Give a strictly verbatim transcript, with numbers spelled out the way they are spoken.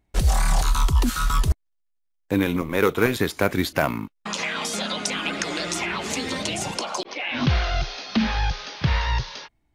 En el número tres está Tristán.